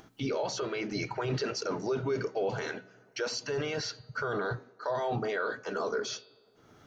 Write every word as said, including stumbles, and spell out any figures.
He also made the acquaintance of Ludwig Uhland, Justinus Kerner, Karl Mayr and others.